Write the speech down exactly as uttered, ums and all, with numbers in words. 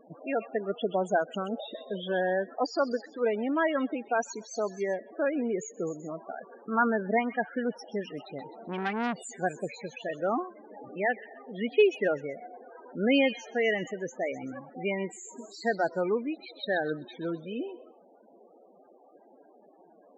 I od tego trzeba zacząć, że osoby, które nie mają tej pasji w sobie, to im jest trudno, tak. Mamy w rękach ludzkie życie. Nie ma nic wartościowszego jak życie i zdrowie. My je w swoje ręce dostajemy, więc trzeba to lubić, trzeba lubić ludzi.